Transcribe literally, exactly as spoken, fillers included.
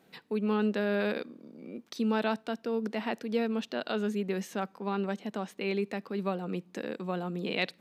úgymond kimaradtatok, de hát ugye most az az időszak van, vagy hát azt élitek, hogy valamit valamiért